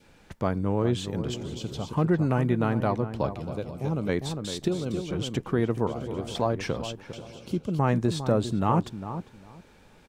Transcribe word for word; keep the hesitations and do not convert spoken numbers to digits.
by Noise Industries. It's a one hundred ninety-nine dollar plugin that animates still images to create a variety of slideshows. Keep in mind this does not